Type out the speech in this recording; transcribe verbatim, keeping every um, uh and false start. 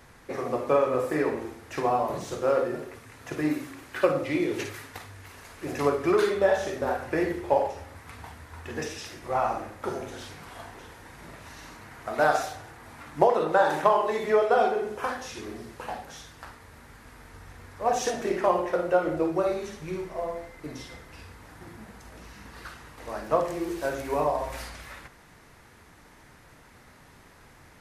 from the Burma field to our suburbia, to be congealed into a gluey mess in that big pot, deliciously brown and gorgeously hot. Alas, modern man can't leave you alone and packs you in packs. I simply can't condone the ways you are instant. I love you as you are,